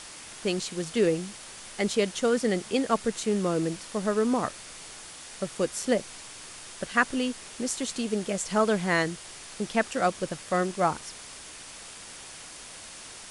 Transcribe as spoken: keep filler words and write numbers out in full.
thing she was doing, and she had chosen an inopportune moment for her remark. Her foot slipped, but happily Mister Stephen Guest held her hand and kept her up with a firm grasp.